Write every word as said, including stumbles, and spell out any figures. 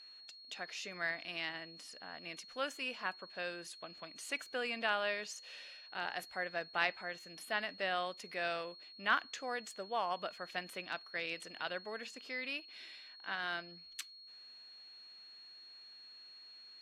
Chuck Schumer and uh, Nancy Pelosi have proposed one point six billion dollars uh, as part of a bipartisan Senate bill to go not towards the wall, but for fencing upgrades and other border security. Um,